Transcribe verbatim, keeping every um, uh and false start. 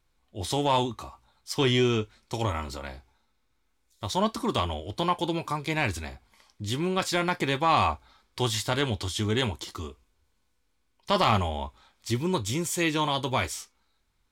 教わうか。そういうところなんですよね。そうなってくると、あの、大人子供関係ないですね。自分が知らなければ、年下でも年上でも聞く。ただ、あの、自分の人生上のアドバイス。